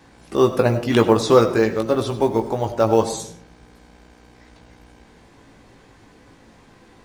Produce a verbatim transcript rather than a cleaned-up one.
Todo tranquilo, por suerte. Contanos un poco cómo estás vos.